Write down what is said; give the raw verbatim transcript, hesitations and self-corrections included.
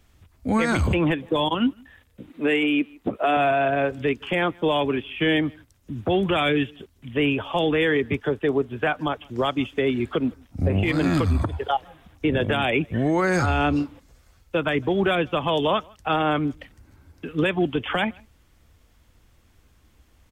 Wow. Everything had gone. The uh, the council, I would assume, bulldozed the whole area because there was that much rubbish there. You couldn't, a human wow. couldn't pick it up in a day. Wow. Um, so they bulldozed the whole lot, um, levelled the track.